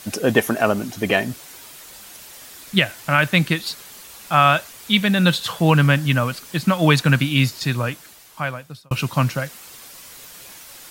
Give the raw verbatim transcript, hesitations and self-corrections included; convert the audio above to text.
a different element to the game. Yeah, and I think it's uh, even in a tournament, you know, it's it's not always going to be easy to like highlight the social contract.